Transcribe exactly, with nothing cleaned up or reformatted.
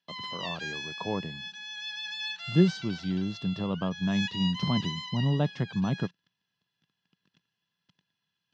for audio recording. This was used until about nineteen twenty, when electric microphones